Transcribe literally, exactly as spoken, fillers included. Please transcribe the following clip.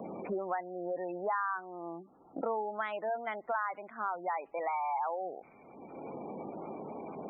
ถึงวันนี้หรือยังรู้ไหมเรื่องนั้นกลายเป็นข่าวใหญ่ไปแล้ว